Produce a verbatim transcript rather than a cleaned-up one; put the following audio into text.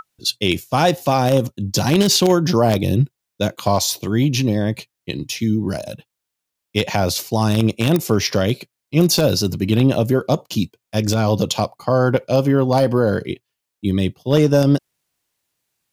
a five five dinosaur dragon that costs three generic and two red. It has flying and first strike, and says at the beginning of your upkeep, exile the top card of your library. You may play them